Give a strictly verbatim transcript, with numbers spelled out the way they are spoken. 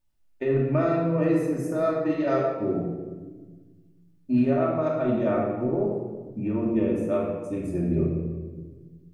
Hermano, esse sabe Jacob e ama a Jacob, e odia a Esaú, se entendeu?